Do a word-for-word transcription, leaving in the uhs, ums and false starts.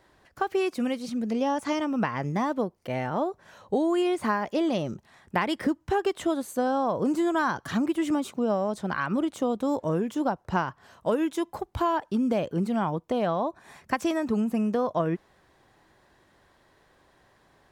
커피 주문해주신 분들요, 사연 한번 만나볼게요. 오일사일 님, 날이 급하게 추워졌어요. 은지 누나, 감기 조심하시고요. 전 아무리 추워도 얼죽 아파, 얼죽 코파인데 은지 누나 어때요? 같이 있는 동생도 얼